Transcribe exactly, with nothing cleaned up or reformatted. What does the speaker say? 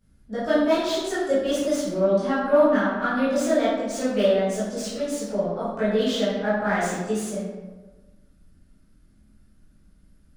The conventions of the business world have grown up under the selective surveillance of this principle of predation or parasitism.